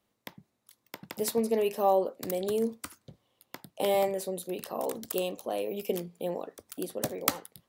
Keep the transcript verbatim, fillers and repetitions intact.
this one's going to be called menu, and this one's going to be called gameplay, or you can name what, use whatever you want.